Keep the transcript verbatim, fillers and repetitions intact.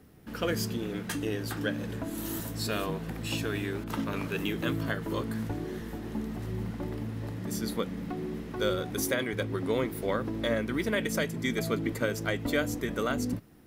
Color scheme is red. So, I'll show you on the new Empire book. This is what the, the standard that we're going for. And the reason I decided to do this was because I just did the last